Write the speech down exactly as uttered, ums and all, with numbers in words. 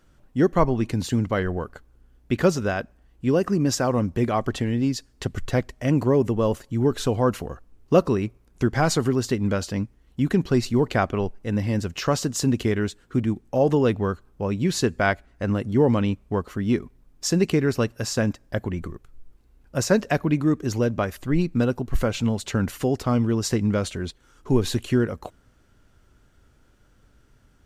You're probably consumed by your work. Because of that, you likely miss out on big opportunities to protect and grow the wealth you work so hard for. Luckily, through passive real estate investing, you can place your capital in the hands of trusted syndicators who do all the legwork while you sit back and let your money work for you. Syndicators like Ascent Equity Group. Ascent Equity Group is led by three medical professionals turned full-time real estate investors who have secured a